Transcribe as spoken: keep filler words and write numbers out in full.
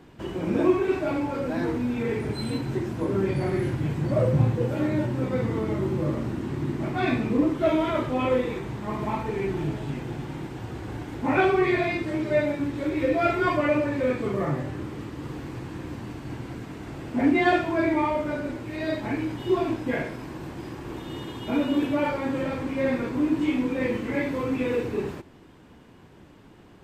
நுணுக்கமான பார்வை நாம் பார்க்க வேண்டிய விஷயம். பழமொழிகளை சொல்கிறேன் என்று சொல்லி எல்லாருமே பழமொழிகளை சொல்றாங்க. கன்னியாகுமரி மாவட்டத்திற்கு தனித்துவமிக்க அந்த குறிப்பாக சொல்லக்கூடிய அந்த குறிச்சி முல்லை விளை பொருளியலுக்கு